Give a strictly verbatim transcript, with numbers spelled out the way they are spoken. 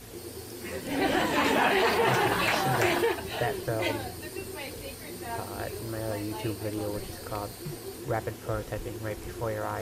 that film uh, in my other YouTube video, which is called Rapid Prototyping Right Before Your Eyes.